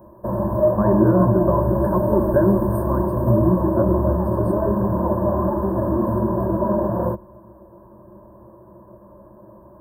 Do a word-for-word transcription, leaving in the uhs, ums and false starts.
I learned about a couple of very exciting new developments this week.